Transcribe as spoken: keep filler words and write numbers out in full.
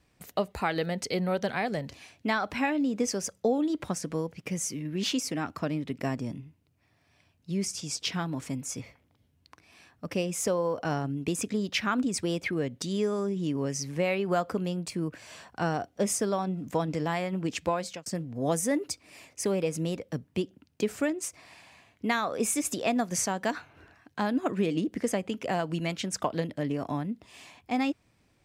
of Parliament in Northern Ireland. Now, apparently this was only possible because Rishi Sunak, according to The Guardian, used his charm offensive. Okay, so um, basically he charmed his way through a deal. He was very welcoming to uh, Ursula von der Leyen, which Boris Johnson wasn't. So it has made a big difference. Now, is this the end of the saga? Uh, not really, because I think uh, we mentioned Scotland earlier on. And I